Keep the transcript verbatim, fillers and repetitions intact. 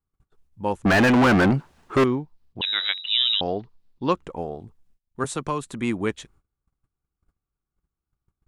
Both men and women, who were old, looked old, were supposed to be witches.